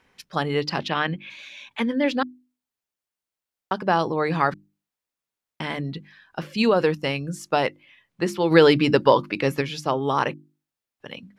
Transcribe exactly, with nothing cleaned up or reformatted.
There's plenty to touch on. And then there's not talk about Lori Harvey and a few other things, but this will really be the bulk because there's just a lot of happening.